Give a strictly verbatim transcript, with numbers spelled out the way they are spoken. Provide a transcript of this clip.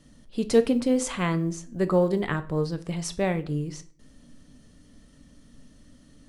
He took into his hands the golden apples of the Hesperides.